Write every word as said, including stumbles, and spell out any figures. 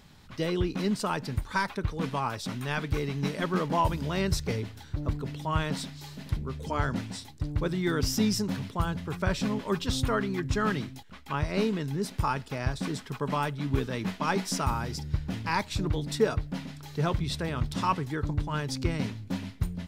daily insights and practical advice on navigating the ever-evolving landscape of compliance requirements. Whether you're a seasoned compliance professional or just starting your journey, my aim in this podcast is to provide you with a bite-sized, actionable tip to help you stay on top of your compliance game.